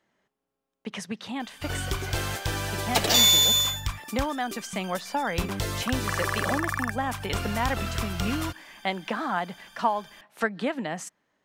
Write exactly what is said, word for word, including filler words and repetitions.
Because we can't fix it. We can't undo it. No amount of saying we're sorry changes it. The only thing left is the matter between you and God called forgiveness.